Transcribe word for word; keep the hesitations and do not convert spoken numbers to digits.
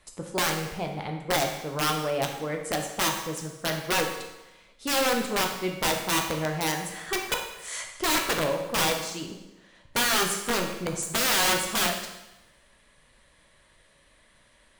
The flying pin and read the wrong way upwards as fast as her friend wrote. Here interrupted by clapping her hands. Capital, cried she. There is frankness, there is heart.